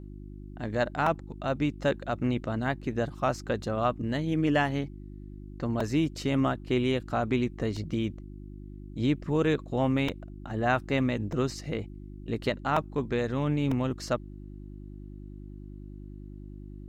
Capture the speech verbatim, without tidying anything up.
اگر آپ کو ابھی تک اپنی پناہ کی درخواست کا جواب نہیں ملا ہے تو مزید چھ ماہ کے لیے قابل تجدید۔ یہ پورے قومی علاقے میں درست ہے، لیکن آپ کو بیرونی ملک سب